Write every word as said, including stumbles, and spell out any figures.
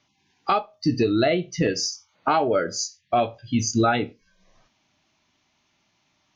up to the latest hours of his life.